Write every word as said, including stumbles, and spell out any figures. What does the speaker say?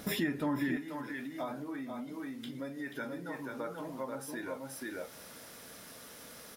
Confiait Angélie à Noémie qui maniait un énorme bâton, ramassez-la.